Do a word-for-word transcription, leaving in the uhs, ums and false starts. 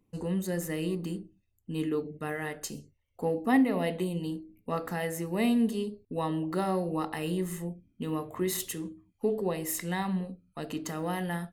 Zungumzwa zaidi ni Lugbarati. Kwa upande wa dini, wakazi wengi wa mgao wa Aivu ni Wakristo, huku Waislamu wakitawala